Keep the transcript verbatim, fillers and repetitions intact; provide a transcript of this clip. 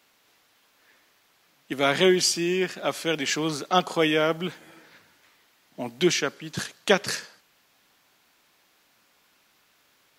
Il va réussir à faire des choses incroyables en deux chapitres, quatre.